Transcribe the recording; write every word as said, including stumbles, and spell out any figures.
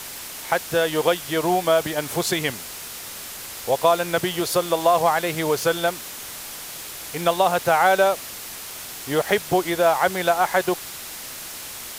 حتى يغيروا ما بأنفسهم. وقال النبي صلى الله عليه وسلم: إن الله تعالى يحب إذا عمل أحدكم